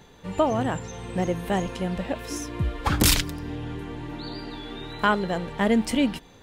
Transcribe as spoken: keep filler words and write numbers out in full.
Bara när det verkligen behövs. Alven är en trygg